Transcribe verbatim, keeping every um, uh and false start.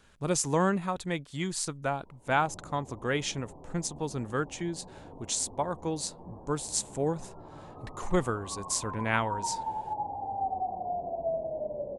Let us learn how to make use of that vast conflagration of principles and virtues which sparkles, bursts forth, and quivers at certain hours.